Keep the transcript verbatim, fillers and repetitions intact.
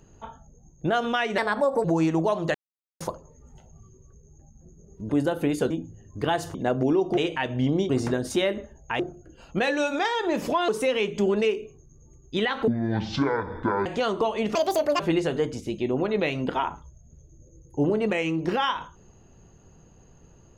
na mai na maboko boye lokwa muta président Félix grâce na boloko et abimi présidentiel. Mais le même France s'est retourné. Il a commencé encore une fois. Félix Antoine Tshisekedi, au moins il est ingrat. Au moins il est ingrat.